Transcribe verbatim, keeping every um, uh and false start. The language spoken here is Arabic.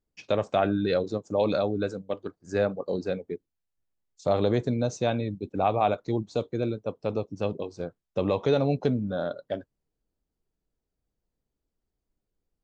مش هتعرف تعلي اوزان في العقله قوي، لازم برضو الحزام والاوزان وكده. فاغلبيه الناس يعني بتلعبها على الكيبل بسبب كده، اللي انت بتقدر تزود اوزان. طب لو كده انا ممكن آه، يعني